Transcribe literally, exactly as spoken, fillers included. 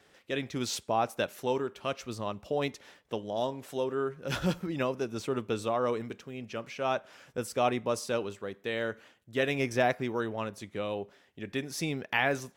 getting to his spots. That floater touch was on point. The long floater, you know, the, the sort of bizarro in-between jump shot that Scotty busts out was right there, getting exactly where he wanted to go. You know, didn't seem as